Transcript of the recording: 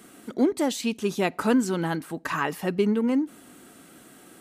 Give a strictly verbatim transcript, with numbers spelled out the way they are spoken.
unterschiedlicher Konsonant-Vokal-Verbindungen